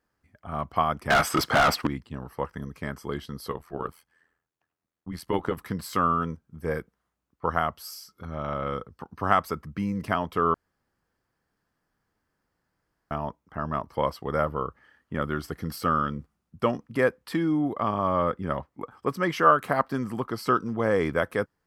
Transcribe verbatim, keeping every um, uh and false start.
uh, podcast this past week, you know, reflecting on the cancellations and so forth, we spoke of concern that perhaps, uh, p- perhaps at the bean counter, Paramount, Paramount Plus, whatever, you know, there's the concern. Don't get too, uh, you know, let's make sure our captains look a certain way. That gets